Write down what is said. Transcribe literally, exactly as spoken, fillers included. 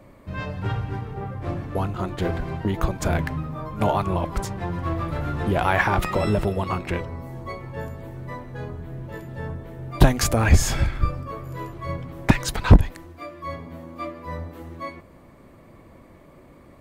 one hundred. Recon tag. Not unlocked. Yeah, I have got level one hundred. Thanks, dice. Thanks for nothing.